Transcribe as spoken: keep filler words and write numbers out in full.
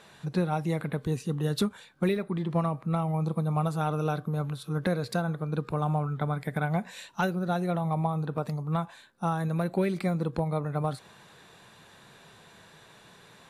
வந்துட்டு ராதிகா கிட்ட பேசி எப்படியாச்சும் வெளியில் கூட்டிகிட்டு போனோம் அப்படின்னா அவங்க வந்து கொஞ்சம் மனசு ஆறுதலாக இருக்குமே அப்படின்னு சொல்லிட்டு ரெஸ்டாரண்ட்டுக்கு வந்துட்டு போகலாமா அப்படின்ற மாதிரி கேட்குறாங்க. அதுக்கு வந்து ராதிகாவோட அவங்க அம்மா வந்துட்டு பார்த்திங்க அப்படின்னா இந்த மாதிரி கோயிலுக்கே வந்துட்டு போங்க அப்படின்ற மாதிரி